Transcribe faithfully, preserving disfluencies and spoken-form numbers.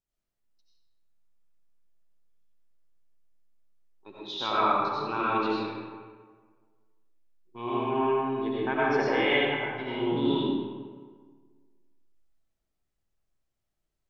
अच्छा, सुना मुझे। हम्म जितना भी चले, थकते नहीं।